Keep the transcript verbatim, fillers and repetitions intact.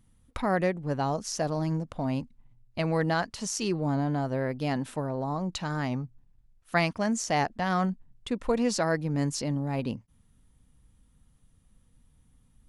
parted without settling the point, and were not to see one another again for a long time, Franklin sat down to put his arguments in writing.